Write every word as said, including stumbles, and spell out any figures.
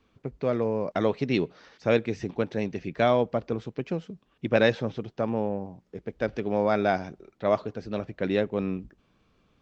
respecto a lo, a los objetivos, saber que se encuentran identificados parte de los sospechosos, y para eso nosotros estamos expectantes cómo va el trabajo que está haciendo la Fiscalía con